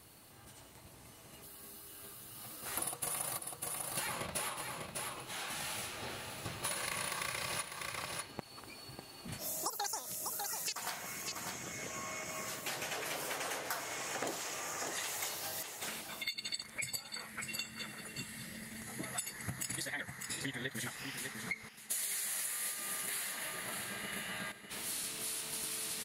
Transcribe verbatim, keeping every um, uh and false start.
This is a hanger. So you can lift this up. You can lift this up.